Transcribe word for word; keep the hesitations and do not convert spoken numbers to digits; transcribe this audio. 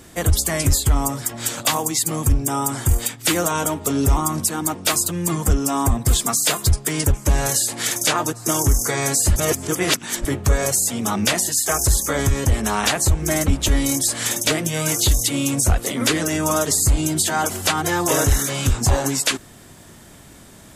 End up staying strong, always moving on. Feel I don't belong, tell my thoughts to move along. Push myself to be the best, die with no regrets. Every breath, see my message start to spread. And I had so many dreams, then you hit your teens. Life ain't really what it seems, try to find out what it means. Always do